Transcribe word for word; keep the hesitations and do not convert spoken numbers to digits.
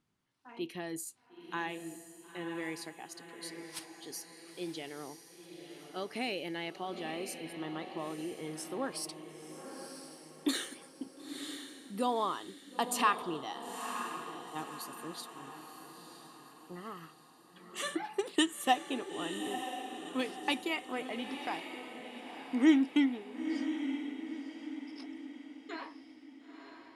because I am a very sarcastic person, just in general. Okay, and I apologize if my mic quality is the worst. Go on. Attack me then. That was the first one. Ah. The second one. Wait, I can't. Wait, I need to cry.